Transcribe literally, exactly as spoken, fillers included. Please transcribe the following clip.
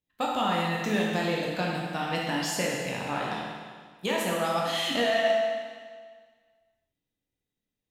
Vapaa-ajan ja työn välille kannattaa vetää selkeä raja. Ja seuraava. Öö,